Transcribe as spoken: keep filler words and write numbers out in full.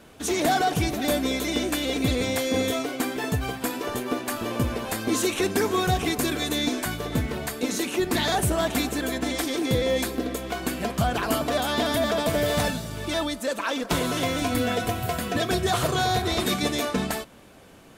تعيطي لي نمد حراني نقدي